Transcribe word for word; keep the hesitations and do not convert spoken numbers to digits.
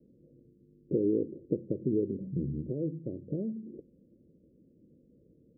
To je v podstate jedno. Mm-hmm. To je taká.